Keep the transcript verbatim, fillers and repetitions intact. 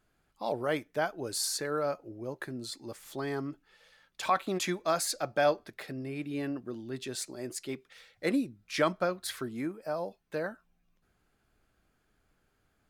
All right, that was Sarah Wilkins-Laflamme talking to us about the Canadian religious landscape. Any jump outs for you, Elle, there?